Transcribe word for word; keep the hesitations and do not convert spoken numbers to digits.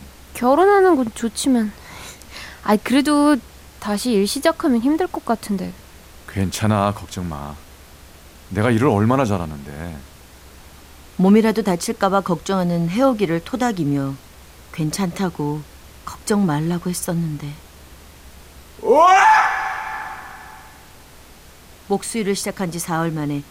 결혼하는 건 좋지만 아이 그래도 다시 일 시작하면 힘들 것 같은데. 괜찮아, 걱정 마. 내가 일을 얼마나 잘하는데. 몸이라도 다칠까봐 걱정하는 혜옥이를 토닥이며 괜찮다고 걱정 말라고 했었는데. 우와! 목수일을 시작한 지 사흘 만에